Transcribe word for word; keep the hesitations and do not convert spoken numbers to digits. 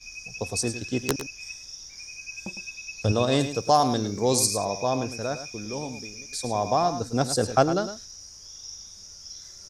تفاصيل كتير كده. فاللي هو ايه، انت طعم الرز على طعم الفراخ كلهم بيميكسوا مع بعض في نفس الحله،